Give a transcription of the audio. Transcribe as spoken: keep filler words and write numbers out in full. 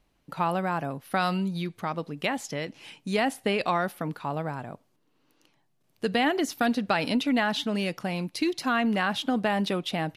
Colorado. From, you probably guessed it, yes, they are from Colorado. The band is fronted by internationally acclaimed two-time national banjo champion